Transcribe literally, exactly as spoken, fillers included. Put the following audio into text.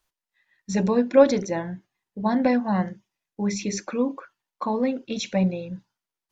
The boy prodded them, one by one, with his crook, calling each by name.